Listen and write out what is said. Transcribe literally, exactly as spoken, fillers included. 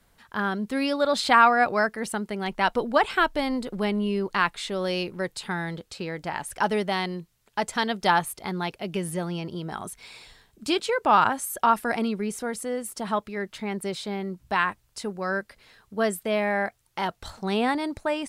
um, threw you a little shower at work or something like that. But what happened when you actually returned to your desk, other than a ton of dust and like a gazillion emails? Did your boss offer any resources to help your transition back to work? Was there a plan in place